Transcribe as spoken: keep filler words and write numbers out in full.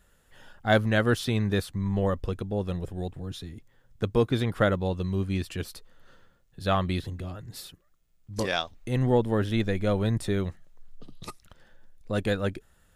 I've never seen this more applicable than with World War Z. The book is incredible. The movie is just zombies and guns. But yeah. in World War Z, they go into like a like